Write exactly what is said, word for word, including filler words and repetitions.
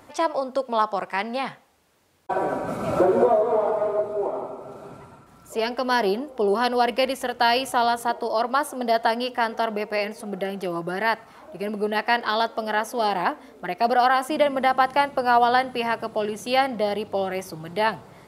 Cam untuk melaporkannya. Siang kemarin, puluhan warga disertai salah satu ormas mendatangi kantor B P N Sumedang, Jawa Barat. Dengan menggunakan alat pengeras suara, mereka berorasi dan mendapatkan pengawalan pihak kepolisian dari Polres Sumedang.